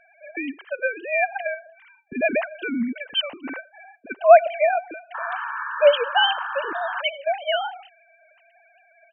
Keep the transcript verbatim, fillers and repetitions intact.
Ça veut dire de l'amertume ou quelque chose de pas agréable. Mais je pense que mon expérience